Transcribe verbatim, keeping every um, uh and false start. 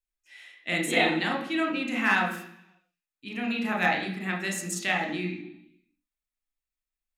and saying, yeah. nope, you don't need to have, you don't need to have that. You can have this instead. You,